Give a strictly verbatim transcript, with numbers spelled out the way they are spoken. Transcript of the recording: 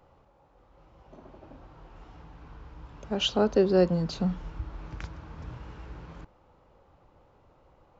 пошла ты в задницу